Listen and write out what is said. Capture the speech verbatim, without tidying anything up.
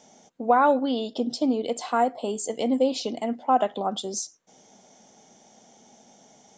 WowWee continued its high pace of innovation and product launches.